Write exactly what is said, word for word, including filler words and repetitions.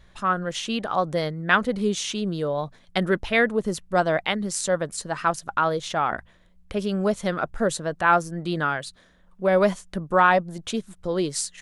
upon Rashid al-Din mounted his she-mule and repaired with his brother and his servants to the house of Ali Shar, taking with him a purse of a thousand dinars, wherewith to bribe the chief of police,